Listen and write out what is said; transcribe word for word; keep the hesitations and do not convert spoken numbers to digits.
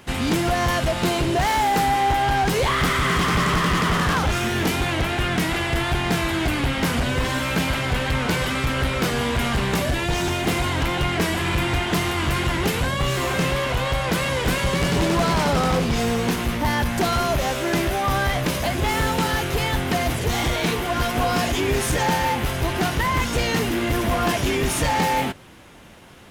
You have a big mouth, yeah! Whoa, you have told everyone, and now I can't fence anyone. What you say will come back to you, what you say.